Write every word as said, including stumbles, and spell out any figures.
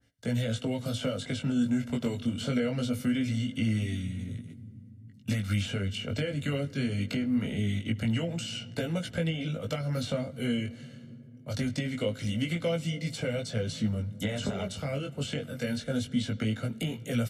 den her store koncern skal smide et nyt produkt ud, så laver man selvfølgelig lige øh, lidt research. Og det har de gjort øh, gennem øh, Opinions Danmarks panel, og der har man så... Øh, og det er jo det, vi godt kan lide. Vi kan godt lide de tørre tal, Simon. Ja, toogtredive procent af danskerne spiser bacon en eller